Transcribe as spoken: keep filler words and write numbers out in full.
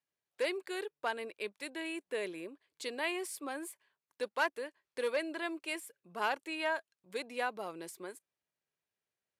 تٔمۍ کٔر پنٕنۍ ابتدٲئی تعلیم چنئیَس منٛز تہٕ پتہٕ ترٛویندرم کِس بھارتیہ ودیا بھونس منٛز۔